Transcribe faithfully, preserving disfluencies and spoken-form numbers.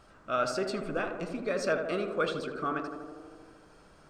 Uh, stay tuned for that. If you guys have any questions or comments,